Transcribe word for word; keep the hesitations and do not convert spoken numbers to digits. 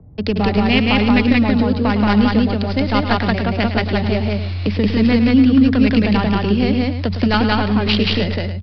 के बारे में पार्लियामेंट में मौजूद पार्लियामानी जमातों से राब्ता करने का फैसला किया है। इस सिलसिले में तीन कमेटी बना दी गई है। तफसीलात शेष है।